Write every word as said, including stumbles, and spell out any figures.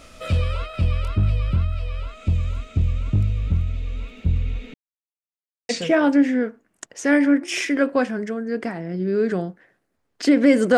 这样就是虽然说吃的过程中就感觉就有一种这辈子都